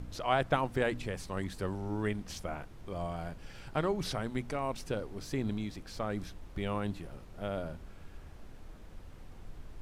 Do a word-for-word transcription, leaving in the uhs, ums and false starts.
So I had that on V H S and I used to rinse that. Like, and also in regards to well, seeing the music saves behind you, uh,